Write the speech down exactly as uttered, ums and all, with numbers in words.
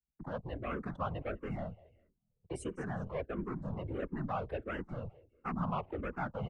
वो अपने बाल कटवाने पड़ते हैं। इसी तरह गौतम बुद्ध ने भी अपने बाल कटवाए थे। अब हम आपको बताते